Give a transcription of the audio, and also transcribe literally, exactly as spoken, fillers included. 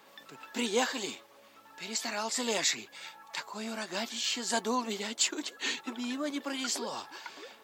Приехали. Перестарался леший. Такое урагадище задул меня, чуть мимо не пронесло.